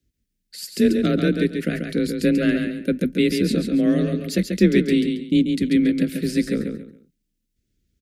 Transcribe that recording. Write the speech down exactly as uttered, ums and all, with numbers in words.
Still other detractors deny that the basis of moral objectivity need to be metaphysical.